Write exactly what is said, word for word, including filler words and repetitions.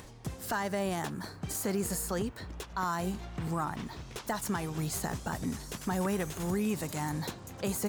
five a.m. City's asleep. I run. That's my reset button. My way to breathe again. ASICS